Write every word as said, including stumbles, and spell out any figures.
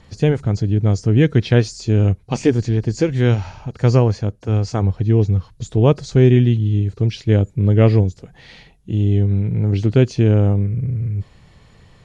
В конце девятнадцатого века часть последователей этой церкви отказалась от самых одиозных постулатов своей религии, в том числе от многоженства. И в результате